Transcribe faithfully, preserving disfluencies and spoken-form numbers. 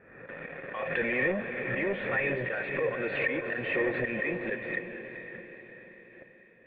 After leaving, Dew finds Jasper on the street and shows him the lipstick.